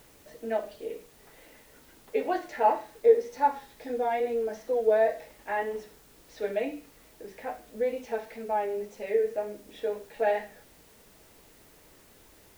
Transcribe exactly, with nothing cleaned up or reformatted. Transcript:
Not cute. It was tough. It was tough combining my schoolwork and swimming. It was really tough combining the two, as I'm sure Claire